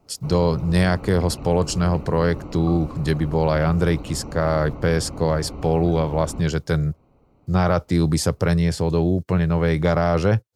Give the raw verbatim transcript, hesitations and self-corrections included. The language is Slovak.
do nejakého spoločného projektu, kde by bol aj Andrej Kiska, aj pé es ká, aj Spolu a vlastne, že ten narratív by sa preniesol do úplne novej garáže.